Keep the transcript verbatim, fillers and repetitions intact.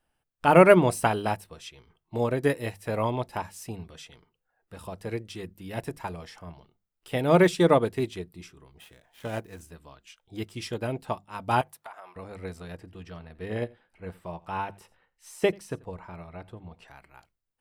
قرار مسلط باشیم، مورد احترام و تحسین باشیم به خاطر جدیت تلاش هامون. کنارش یه رابطه جدی شروع میشه، شاید ازدواج، یکی شدن تا ابد به همراه رضایت دو جانبه، رفاقت، سکس پرحرارت و مکرر.